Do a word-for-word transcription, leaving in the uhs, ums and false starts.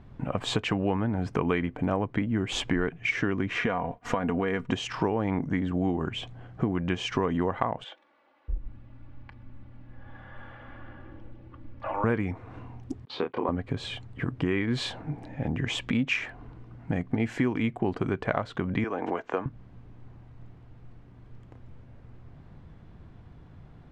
Of such a woman as the Lady Penelope, your spirit surely shall find a way of destroying these wooers who would destroy your house. Already, said Telemachus, your gaze and your speech make me feel equal to the task of dealing with them.